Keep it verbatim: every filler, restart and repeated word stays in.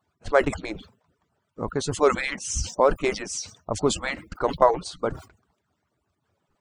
arithmetic mean. Okay, so for weights or kgs, of course weight compounds, but